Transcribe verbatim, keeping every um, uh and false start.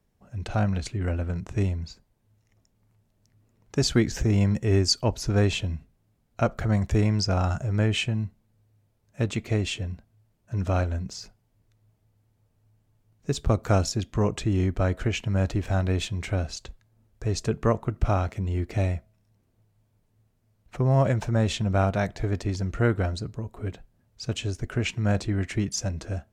and timelessly relevant themes. This week's theme is observation. Upcoming themes are emotion, education, and violence. This podcast is brought to you by Krishnamurti Foundation Trust, based at Brockwood Park in the U K. For more information about activities and programs at Brockwood, such as the Krishnamurti Retreat Centre